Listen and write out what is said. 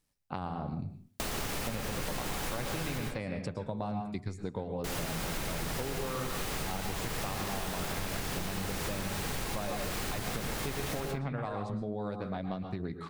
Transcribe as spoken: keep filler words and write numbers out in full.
um, in a typical month. Or I can't even say in a typical month because the goal is to over uh, the six thousand dollars month this thing. But I spent fourteen hundred dollars more than my monthly recurring